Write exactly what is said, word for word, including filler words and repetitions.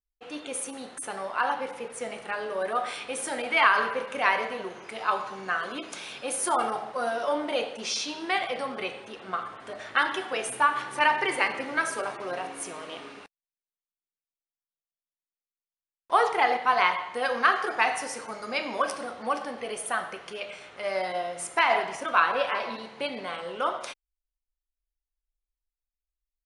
che si mixano alla perfezione tra loro e sono ideali per creare dei look autunnali, e sono eh, ombretti shimmer ed ombretti matte. Anche questa sarà presente in una sola colorazione. Oltre alle palette, un altro pezzo secondo me molto, molto interessante che eh, spero di trovare è il pennello.